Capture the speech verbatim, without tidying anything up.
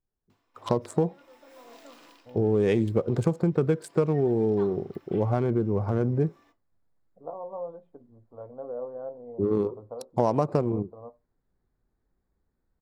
خطفه ويعيش بقى. انت شفت انت ديكستر و... وهانيبال والحاجات دي؟ لا والله ماليش في في الأجنبي أوي يعني، مم. المسلسلات هو عامة المصرية